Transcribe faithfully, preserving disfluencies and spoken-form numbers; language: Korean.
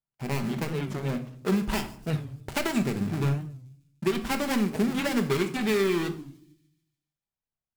바람, 이거는 일종의 음파, 파동이 되거든요. 네. 근데 이 파동은 공기라는 매개를